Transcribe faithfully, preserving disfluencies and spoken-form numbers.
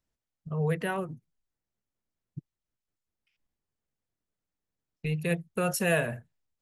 ওইটাও ক্রিকেট তো আছে।